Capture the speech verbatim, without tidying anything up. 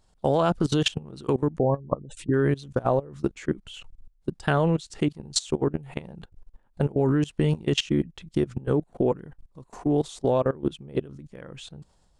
All opposition was overborne by the furious valor of the troops. The town was taken sword in hand, and orders being issued to give no quarter, a cruel slaughter was made of the garrison.